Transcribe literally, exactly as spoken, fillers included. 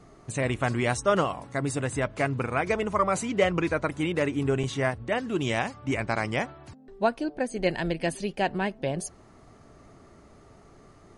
Saya Rifan Dwi Astono. Kami sudah siapkan beragam informasi dan berita terkini dari Indonesia dan dunia, di antaranya Wakil Presiden Amerika Serikat Mike Pence